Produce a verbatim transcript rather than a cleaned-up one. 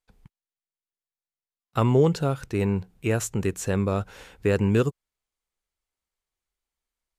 Am Montag, den ersten Dezember, werden Mirko